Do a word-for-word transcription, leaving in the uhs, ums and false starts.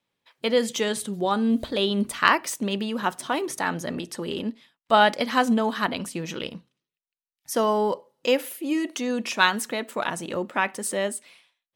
It is just one plain text. Maybe you have timestamps in between, but it has no headings usually. So if you do transcript for S E O practices,